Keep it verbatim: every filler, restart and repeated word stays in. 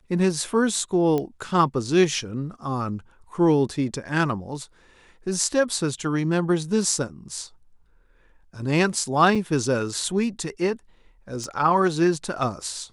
In his first school composition on cruelty to animals, his stepsister remembers this sentence: "An ant's life is as sweet to it as ours is to us."